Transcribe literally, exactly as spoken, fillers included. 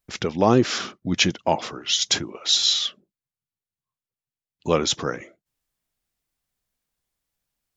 gift of life which it offers to us. Let us pray.